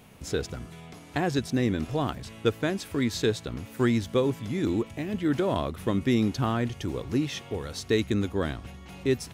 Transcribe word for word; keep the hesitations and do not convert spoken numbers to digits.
System. As its name implies, the fence-free system frees both you and your dog from being tied to a leash or a stake in the ground. It's